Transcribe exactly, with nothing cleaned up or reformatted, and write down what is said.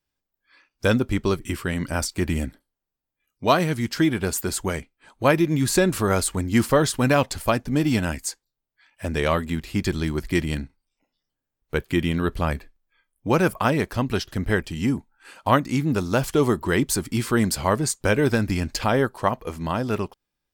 Then the people of Ephraim asked Gideon, "Why have you treated us this way? Why didn't you send for us when you first went out to fight the Midianites?" And they argued heatedly with Gideon. But Gideon replied, "What have I accomplished compared to you? Aren't even the leftover grapes of Ephraim's harvest better than the entire crop of my little